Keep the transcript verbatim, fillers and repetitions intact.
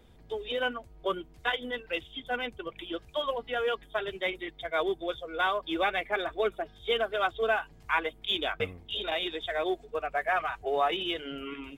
tuvieran container precisamente, porque yo todos los días veo que salen de ahí de Chacabuco por esos lados y van a dejar las bolsas llenas de basura a la esquina, de esquina ahí de Chacabuco con Atacama, o ahí en